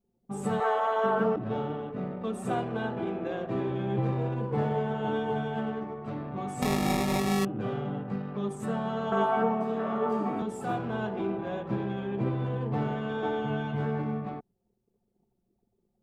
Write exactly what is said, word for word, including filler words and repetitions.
Hosana, Hosana in the Hosana, Hosana, Hosana in the